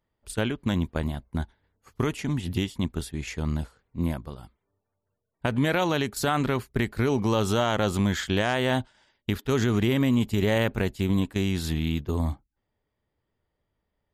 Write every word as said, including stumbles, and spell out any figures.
Абсолютно непонятно. Впрочем, здесь непосвященных не было. Адмирал Александров прикрыл глаза, размышляя, и в то же время не теряя противника из виду.